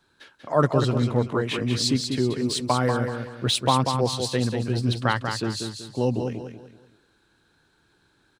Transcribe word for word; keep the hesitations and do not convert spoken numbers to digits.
Articles of Incorporation, we seek to inspire responsible, sustainable business practices globally.